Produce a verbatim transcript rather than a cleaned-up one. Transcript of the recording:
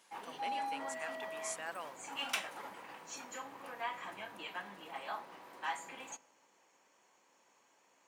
So many things have to be settled. 신종 코로나 감염 예방을 위하여 마스크를